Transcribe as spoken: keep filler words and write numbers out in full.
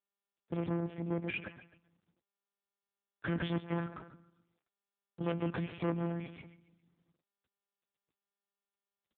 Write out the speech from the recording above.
Дедушка, как же так? Я не крестьянуюсь.